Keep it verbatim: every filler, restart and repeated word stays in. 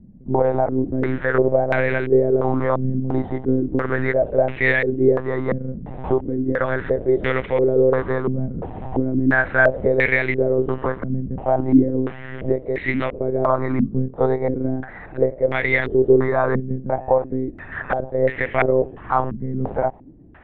Buena ruta interurbana de la aldea La Unión del municipio del Porvenir Atlántida. El día de ayer suspendieron el servicio a los pobladores del lugar por amenazas que le realizaron supuestamente pandilleros de que si no pagaban el impuesto de guerra les quemarían sus unidades de transporte. Hasta este paro, aunque los